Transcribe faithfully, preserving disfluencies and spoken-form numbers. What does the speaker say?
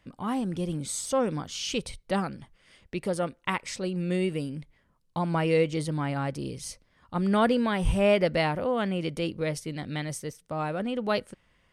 I am getting so much shit done because I'm actually moving on my urges and my ideas. I'm not in my head about, oh, I need a deep rest in that Manifest vibe. I need to wait for...